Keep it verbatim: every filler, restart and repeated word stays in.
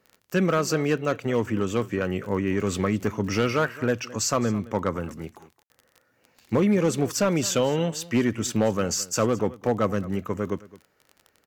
Tym razem jednak nie o filozofii ani o jej rozmaitych obrzeżach, lecz o samym pogawędniku. Moimi rozmówcami są spiritus movens całego pogawędnikowego